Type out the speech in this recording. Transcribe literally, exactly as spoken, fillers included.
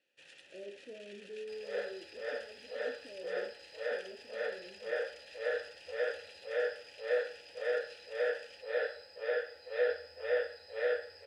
É quando o Thiago percebe que ela tá longe.